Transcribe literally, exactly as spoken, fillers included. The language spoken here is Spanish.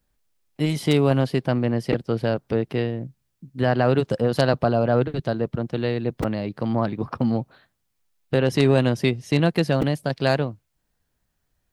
Y sí, bueno, sí, también es cierto, o sea, puede que ya la bruta, o sea, la palabra brutal de pronto le, le pone ahí como algo como, pero sí, bueno, sí, sino que sea honesta, claro.